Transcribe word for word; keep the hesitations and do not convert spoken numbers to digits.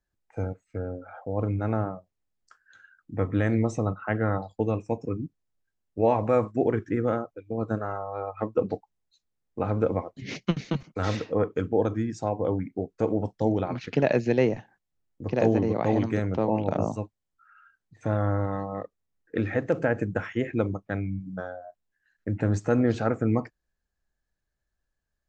في حوار ان انا ببلان مثلا حاجه هاخدها الفتره دي، واقع بقى في بؤره ايه بقى اللي هو ده، انا هبدا بكره، لا هبدا بعده، لا هبدا. البؤره دي صعبه قوي وبت... وبتطول على مشكلة فكره. أزلية. مشكلة بتطول أزلية بتطول وأحيانا جامد، بتطول اه اه. بالظبط. فالحته بتاعت الدحيح لما كان، انت مستني مش عارف المكتب،